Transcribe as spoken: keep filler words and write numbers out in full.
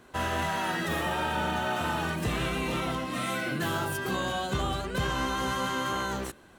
Навколо